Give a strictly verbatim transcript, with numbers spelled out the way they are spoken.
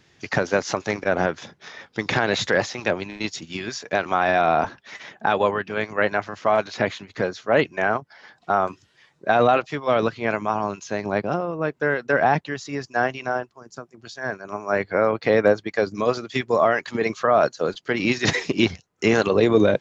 because that's something that I've been kind of stressing that we need to use at my uh, at what we're doing right now for fraud detection. Because right now, um, a lot of people are looking at our model and saying like, oh, like their their accuracy is ninety-nine point something percent, and I'm like, oh, okay, that's because most of the people aren't committing fraud, so it's pretty easy to, you know, to label that.